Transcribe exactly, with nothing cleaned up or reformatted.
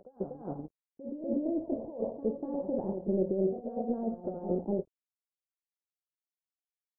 The review supports decisive action against organised crime and